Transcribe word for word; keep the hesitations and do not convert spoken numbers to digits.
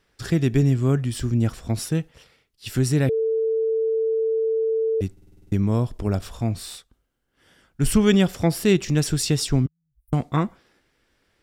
Très les bénévoles du Souvenir français qui faisaient la des morts pour la France. Le Souvenir français est une association un